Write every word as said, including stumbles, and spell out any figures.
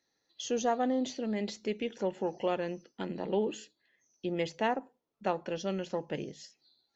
S'usaven instruments típics del folklore andalús i, més tard, d'altres zones del país.